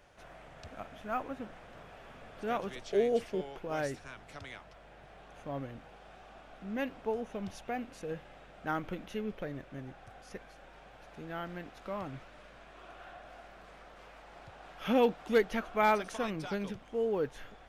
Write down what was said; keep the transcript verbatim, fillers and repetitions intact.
So that was a so that was awful play from him. Mint ball from Spencer. nine point two we're playing at minute. sixty-nine minutes gone. Oh, great tackle by Alex Song. Brings it forward.